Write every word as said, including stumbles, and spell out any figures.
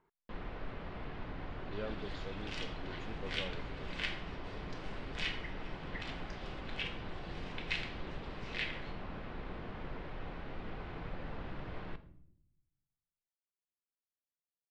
Яндекс Алиса, включи, пожалуйста.